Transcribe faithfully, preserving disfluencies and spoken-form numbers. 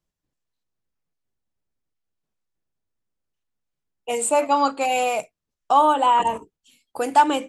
Eso es como que, hola, cuéntame